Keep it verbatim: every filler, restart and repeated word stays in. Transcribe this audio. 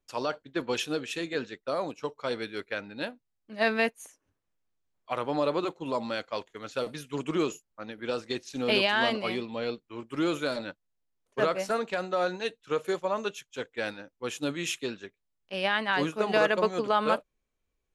Salak bir de başına bir şey gelecek, tamam mı? Çok kaybediyor kendini. Evet. Araba maraba da kullanmaya kalkıyor. Mesela biz durduruyoruz. Hani biraz geçsin E öyle kullan, yani ayıl mayıl durduruyoruz yani. tabii. Bıraksan kendi haline trafiğe falan da çıkacak yani. Başına bir iş gelecek. E yani O yüzden alkollü araba bırakamıyorduk kullanmak da.